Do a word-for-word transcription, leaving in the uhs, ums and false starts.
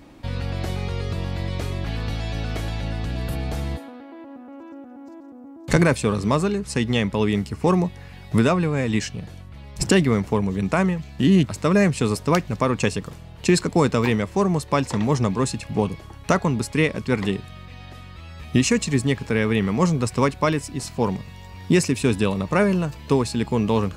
Когда все размазали, соединяем половинки в форму, выдавливая лишнее. Стягиваем форму винтами и оставляем все застывать на пару часиков. Через какое-то время форму с пальцем можно бросить в воду, так он быстрее отвердеет. Еще через некоторое время можно доставать палец из формы. Если все сделано правильно, то силикон должен